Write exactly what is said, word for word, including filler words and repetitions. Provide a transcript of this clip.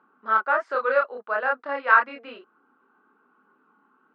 म्हाका सगळ्यो उपलब्ध यादी दी